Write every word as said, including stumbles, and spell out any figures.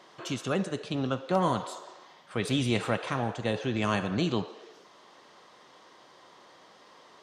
which is to enter the kingdom of God. For it's easier for a camel to go through the eye of a needle